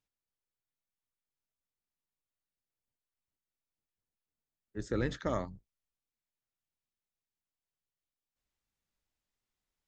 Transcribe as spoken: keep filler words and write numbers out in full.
Excelente carro.